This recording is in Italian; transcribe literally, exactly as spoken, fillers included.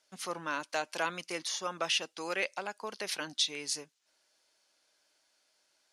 informata tramite il suo ambasciatore alla corte francese.